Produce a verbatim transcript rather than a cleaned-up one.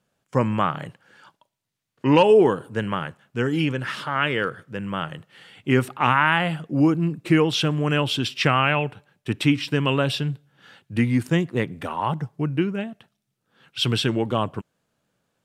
from mine, lower than mine. They're even higher than mine. If I wouldn't kill someone else's child to teach them a lesson, do you think that God would do that? Somebody say, well, God